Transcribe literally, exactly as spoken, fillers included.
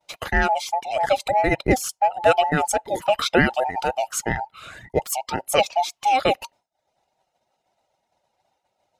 Gespräch, die in Richtung Medis, werden wir jetzt einfach gestellt, wenn ich danach sehen, ob sie tatsächlich direkt